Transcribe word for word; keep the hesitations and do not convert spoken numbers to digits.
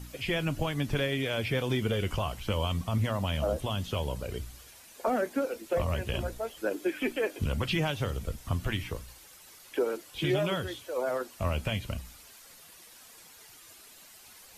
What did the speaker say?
She had an appointment today. Uh, she had to leave at eight o'clock, so I'm I'm here on my own. Right. I'm flying solo, baby. All right, good. Thanks All right, for my question, then. Yeah, but she has heard of it, I'm pretty sure. Good. She's you a nurse. A great show, Howard. All right, thanks, man.